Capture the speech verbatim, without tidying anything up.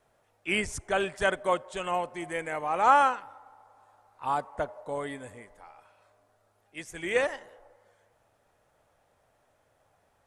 इस कल्चर को चुनौती देने वाला आज तक कोई नहीं था। इसलिए